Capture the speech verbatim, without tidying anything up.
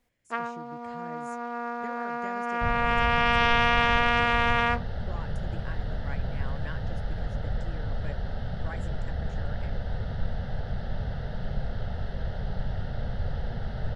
issue because there are devastating consequences brought to the island right now, not just because of the deer, but rising temperature and